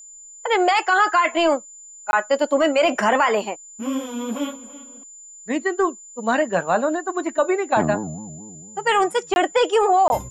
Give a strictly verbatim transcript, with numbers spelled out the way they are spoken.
अरे मैं कहाँ काट रही हूँ, काटते तो तुम्हें मेरे घर वाले हैं। नहीं तो तुम्हारे घर वालों ने तो मुझे कभी नहीं काटा। तो फिर उनसे चिढ़ते क्यों हो?